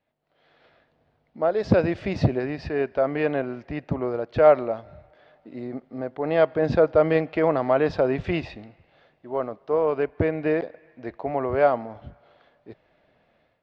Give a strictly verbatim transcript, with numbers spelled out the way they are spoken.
Malezas difíciles, dice también el título de la charla, y me ponía a pensar también qué es una maleza difícil. Y bueno, todo depende de cómo lo veamos.